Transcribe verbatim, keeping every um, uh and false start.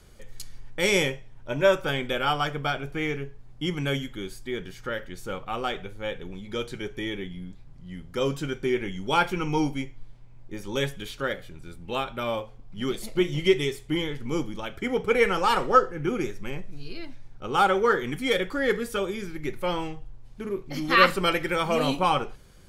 And another thing that I like about the theater, even though you could still distract yourself, I like the fact that when you go to the theater, you you go to the theater, you watching a movie, it's less distractions. It's blocked off. You exp- you get to experience the movie. Like, people put in a lot of work to do this, man. Yeah. A lot of work. And if you at the crib, it's so easy to get the phone. Do whatever somebody get a hold on, pause it.